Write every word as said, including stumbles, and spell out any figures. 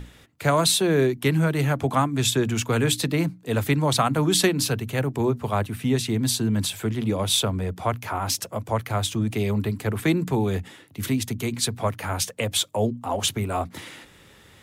Kan også øh, genhøre det her program, hvis øh, du skulle have lyst til det, eller finde vores andre udsendelser. Det kan du både på Radio fires hjemmeside, men selvfølgelig også som øh, podcast, og podcastudgaven, den kan du finde på øh, de fleste gængse podcast-apps og afspillere.